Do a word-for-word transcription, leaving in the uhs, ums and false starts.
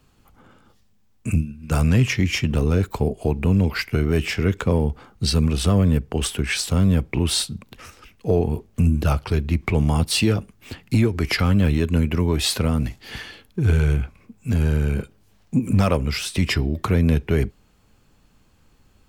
Da neće ići daleko od onog što je već rekao, zamrzavanje postojećeg stanja plus o, dakle, diplomacija i obećanja jednoj i drugoj strani. E, e, naravno, što se tiče Ukrajine, to je